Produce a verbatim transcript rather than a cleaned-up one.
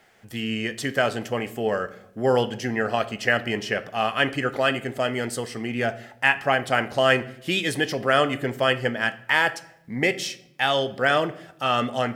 the two thousand twenty-four World Junior Hockey Championship. Uh, I'm Peter Klein. You can find me on social media at Primetime Klein. He is Mitchell Brown. You can find him at, at Mitch L. Brown um, on